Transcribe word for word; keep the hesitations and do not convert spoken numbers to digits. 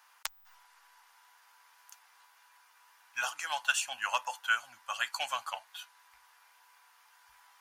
L'argumentation du rapporteur nous paraît convaincante.